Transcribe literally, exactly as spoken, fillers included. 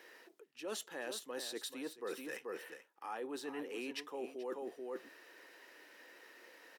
Just past Just my past sixtieth, my sixtieth birthday, birthday, I was in an I age in an cohort, age cohort